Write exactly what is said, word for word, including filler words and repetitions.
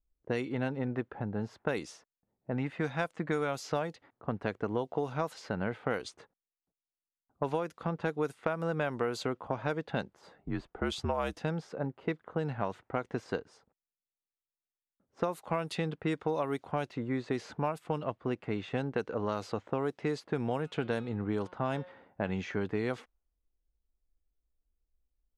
Stay in an independent space, and if you have to go outside, contact the local health center first. Avoid contact with family members or cohabitants, use personal items, and keep clean health practices. Self-quarantined people are required to use a smartphone application that allows authorities to monitor them in real time and ensure they are